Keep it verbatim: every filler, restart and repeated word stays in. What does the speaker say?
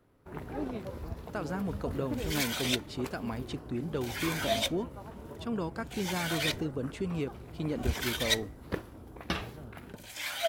Tạo ra một cộng đồng trong ngành công nghiệp chế tạo máy trực tuyến đầu tiên tại Hàn Quốc, trong đó các chuyên gia đưa ra tư vấn chuyên nghiệp khi nhận được yêu cầu.